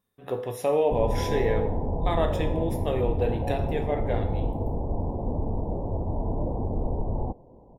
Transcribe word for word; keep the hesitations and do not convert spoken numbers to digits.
go pocałował w szyję, a raczej musnął ją delikatnie wargami.